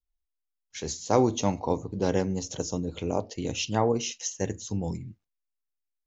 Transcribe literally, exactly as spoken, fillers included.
"Przez cały ciąg owych daremnie straconych lat jaśniałeś w sercu moim."